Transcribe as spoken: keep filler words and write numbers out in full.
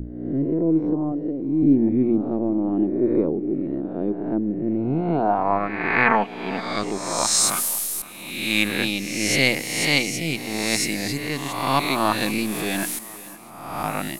niin hyvin tavanomainen pukeutuminen tai joku tämmöinen niin se ei tule esiin. Ja sitten tietysti apinaisen lintujen haara, niin